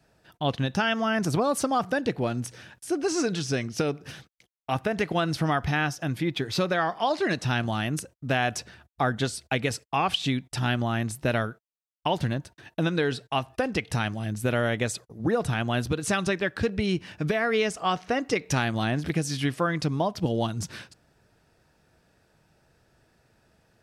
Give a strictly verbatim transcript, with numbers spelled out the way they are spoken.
alternate timelines, as well as some authentic ones. So this is interesting. So authentic ones from our past and future. So there are alternate timelines that are just, I guess, offshoot timelines that are alternate. And then there's authentic timelines that are, I guess, real timelines. But it sounds like there could be various authentic timelines because he's referring to multiple ones.